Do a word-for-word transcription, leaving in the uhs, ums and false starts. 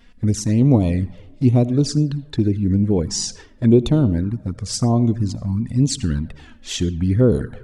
In the same way, he had listened to the human voice and determined that the song of his own instrument should be heard.